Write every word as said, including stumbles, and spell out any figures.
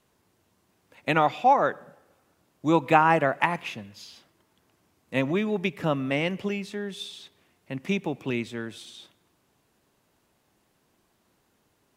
And our heart will guide our actions. And we will become man-pleasers and people-pleasers